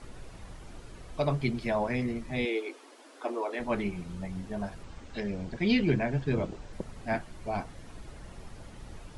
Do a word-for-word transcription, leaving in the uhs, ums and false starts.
ก็ต้องกินเคียวให้ให้คำนวณให้พอดีอะไรอย่างนี้ใช่ไหมเออแต่ก็ยืดอยู่นะก็คือแบบนะว่า